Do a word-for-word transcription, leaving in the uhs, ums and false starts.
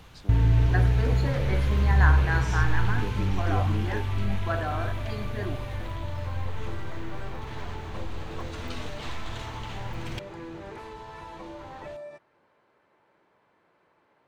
La specie è segnalata a Panama, in Colombia, in Ecuador e in Perù.